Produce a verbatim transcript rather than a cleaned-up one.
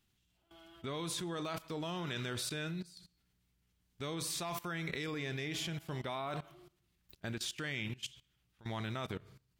those who are left alone in their sins, those suffering alienation from God and estranged from one another.